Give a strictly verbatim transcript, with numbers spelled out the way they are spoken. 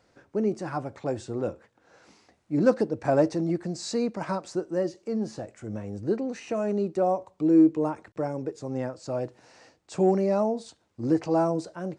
we need to have a closer look. You look at the pellet and you can see perhaps that there's insect remains, little shiny dark blue, black, brown bits on the outside, tawny owls, little owls and